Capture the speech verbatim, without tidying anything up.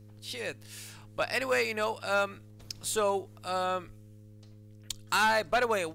shit. But anyway, you know, um, so um, I. By the way,